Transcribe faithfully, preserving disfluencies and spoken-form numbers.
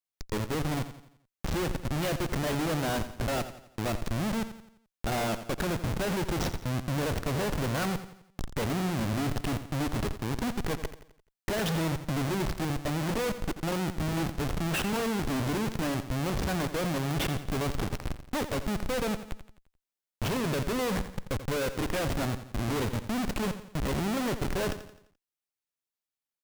необыкновенно рад вас видеть. А пока вы присаживаетесь, не рассказать ли нам старинный еврейский анекдот? Вы знаете, как каждый еврейский анекдот, он не смешной, не грустный, но самое главное, он очень философский. Ну, таким словом, жили-были в прекрасном городе Пинске, именно как раз